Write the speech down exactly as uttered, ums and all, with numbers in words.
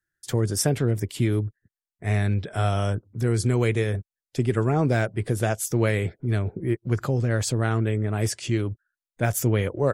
towards the center of the cube. And uh, there was no way to, to get around that because that's the way, you know, it, with cold air surrounding an ice cube, that's the way it works.